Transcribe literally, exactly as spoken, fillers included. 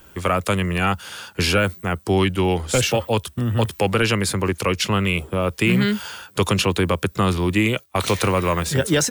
vrátane mňa, že pôjdu spo, od, mm-hmm. od pobrežia. My sme boli trojčlenný tým, mm-hmm. dokončilo to iba pätnásť ľudí a to trvá dva mesiace. Ja, ja si